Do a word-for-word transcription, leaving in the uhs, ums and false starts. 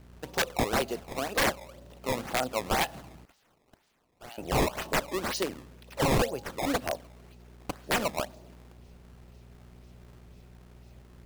to put a lighted candle in front of that and watch what we see. Oh, it's wonderful. Wonderful.